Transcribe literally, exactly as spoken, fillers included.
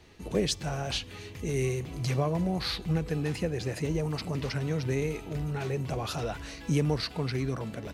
Encuestas, eh, llevábamos una tendencia desde hacía ya unos cuantos años de una lenta bajada y hemos conseguido romperla.